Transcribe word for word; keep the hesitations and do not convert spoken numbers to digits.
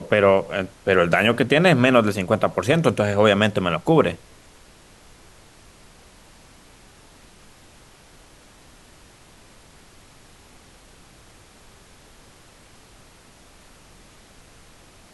pero, eh, pero el daño que tiene es menos del cincuenta por ciento, entonces obviamente me lo cubre.